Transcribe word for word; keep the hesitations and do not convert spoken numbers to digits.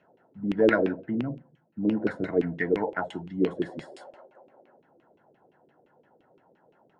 Videla del Pino nunca se reintegró a su diócesis.